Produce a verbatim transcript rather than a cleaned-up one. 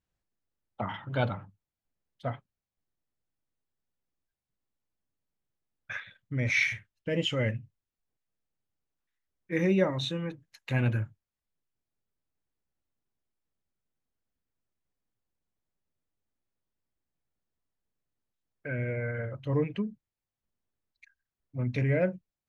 صح جدع. صح. ماشي، تاني سؤال. ايه هي عاصمة كندا؟ آه، تورونتو، مونتريال،